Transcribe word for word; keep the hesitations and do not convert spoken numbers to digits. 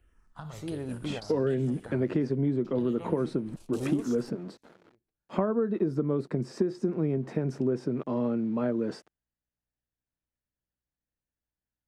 Or in, in the case of music, over the course of repeat listens. Harvard is the most consistently intense listen on my list.